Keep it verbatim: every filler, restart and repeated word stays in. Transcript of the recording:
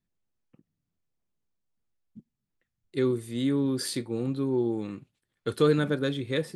Eu vi o segundo eu tô, na verdade, reassis